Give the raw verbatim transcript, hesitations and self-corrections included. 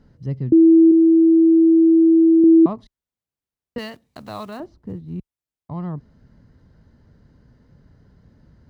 executive talks a bit about us because you on our